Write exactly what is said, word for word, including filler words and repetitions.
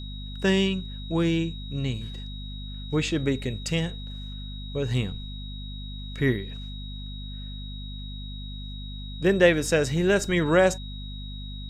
thing we need. We should be content with Him. Period. Then David says, He lets me rest